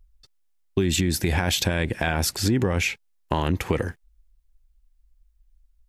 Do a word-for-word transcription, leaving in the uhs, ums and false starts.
please use the hashtag AskZBrush on Twitter.